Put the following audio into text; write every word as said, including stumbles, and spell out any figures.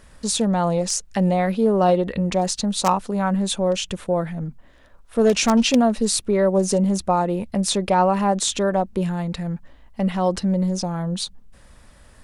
Sir Melius, and there he alighted and dressed him softly on his horse to fore him. For the truncheon of his spear was in his body, and Sir Galahad stirred up behind him, and held him in his arms.